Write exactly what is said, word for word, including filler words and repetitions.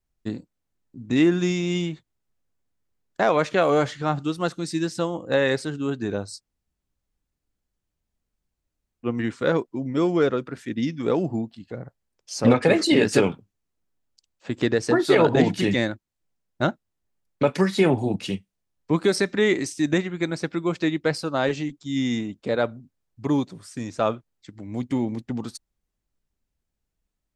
E dele. É, eu acho que, eu acho que as duas mais conhecidas são é, essas duas dele. As do Homem de Ferro. O meu herói preferido é o Hulk, cara. Não Só que eu fiquei, decep... acredito. fiquei Por que o decepcionado desde Hulk? pequeno. Hã? Mas por que o Hulk? Porque eu sempre, se- desde pequeno, eu sempre gostei de personagem que, que era bruto, sim, sabe? Tipo, muito, muito bruto.